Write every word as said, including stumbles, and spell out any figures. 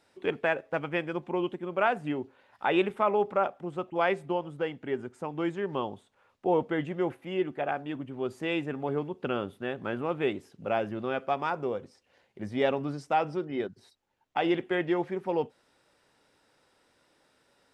ele estava vendendo o produto aqui no Brasil. Aí ele falou para os atuais donos da empresa, que são dois irmãos, pô, eu perdi meu filho, que era amigo de vocês, ele morreu no trânsito, né? Mais uma vez, o Brasil não é para amadores. Eles vieram dos Estados Unidos. Aí ele perdeu o filho e falou,